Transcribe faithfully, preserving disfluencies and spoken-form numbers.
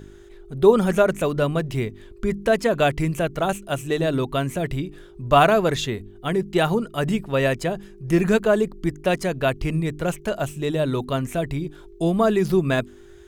दोन हजार चौदा मध्ये पित्ताच्या गाठींचा त्रास असलेल्या लोकांसाठी बारा वर्षे आणि त्याहून अधिक वयाच्या दीर्घकालिक पित्ताच्या गाठींनी त्रस्त असलेल्या लोकांसाठी ओमालिझुमॅब